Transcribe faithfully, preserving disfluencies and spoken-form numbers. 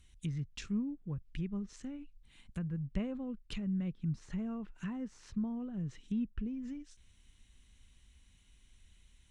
Is it true what people say, that the devil can make himself as small as he pleases?